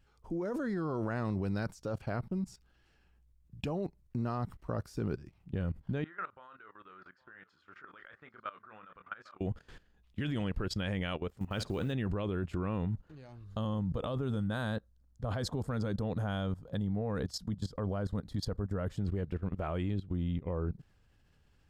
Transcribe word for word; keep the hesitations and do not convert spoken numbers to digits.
whoever you're around when that stuff happens, don't knock proximity. Yeah. No, you're going to bond over those experiences for sure. Like, I think about growing up in high school. You're the only person I hang out with from high school, and then your brother, Jerome. Yeah. Um, but other than that, the high school friends I don't have anymore, it's we just our lives went two separate directions. We have different values. We are